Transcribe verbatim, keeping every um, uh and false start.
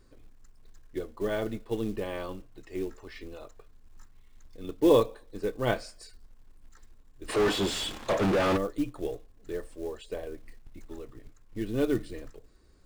You have gravity pulling down, the tail pushing up. And the book is at rest. The forces up and down are equal, therefore static equilibrium. Here's another example.